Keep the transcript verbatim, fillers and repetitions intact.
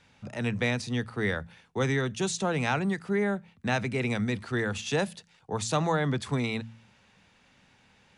and advance in your career. Whether you're just starting out in your career, navigating a mid-career shift, or somewhere in between,